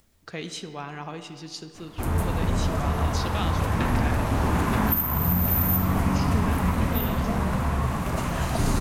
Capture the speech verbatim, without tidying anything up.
可以一起玩，然后一起去吃自助，或者一起玩了吃饭的时候分开。